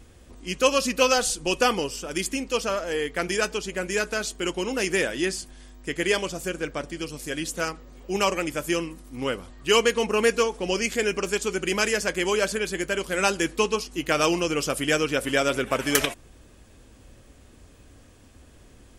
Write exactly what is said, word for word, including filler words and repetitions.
Y todos y todas votamos a distintos eh, candidatos y candidatas, pero con una idea, y es que queríamos hacer del Partido Socialista una organización nueva. Yo me comprometo, como dije en el proceso de primarias, a que voy a ser el secretario general de todos y cada uno de los afiliados y afiliadas del Partido Socialista.